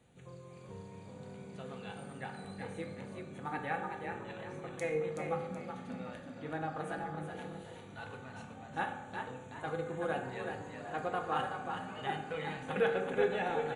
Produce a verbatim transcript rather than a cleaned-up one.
Contoh enggak? Enggak. Oke, sip, sip. Semangat ya, semangat ya. ya, ya. Oke, ini Bambang, Bambang. Gimana perasaan perasaan? Takut Mas. Hah? Hah? Takut di kuburan. Takut apa? Ada hantunya. Ada hantunya.